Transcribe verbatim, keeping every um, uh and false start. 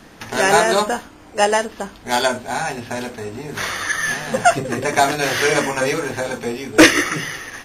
Galarza. Galarza. Galarza. Ah, ya sabe el apellido. Ah, si está cambiando de escuela por una diva, ya sabe el apellido.